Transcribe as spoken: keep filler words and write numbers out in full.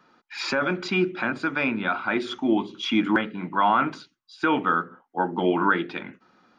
seventy Pennsylvania high schools achieved ranking bronze, silver, or gold rating.